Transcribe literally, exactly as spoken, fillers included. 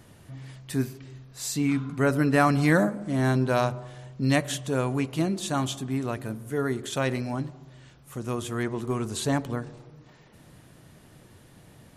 To see brethren down here, and uh, next uh, weekend sounds to be like a very exciting one for those who are able to go to the sampler.